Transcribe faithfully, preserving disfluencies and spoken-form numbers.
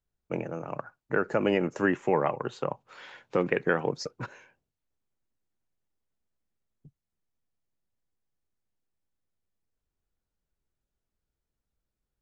coming in an hour. They're coming in three, four hours, so don't get your hopes up.